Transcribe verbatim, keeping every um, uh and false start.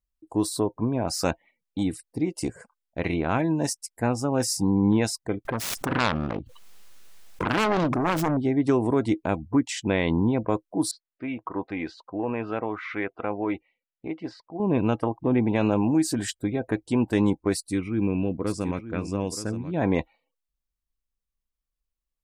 кусок мяса. И в-третьих, реальность казалась несколько странной. Правым глазом я видел вроде обычное небо, кусты, крутые склоны, заросшие травой. Эти склоны натолкнули меня на мысль, что я каким-то непостижимым образом оказался в яме.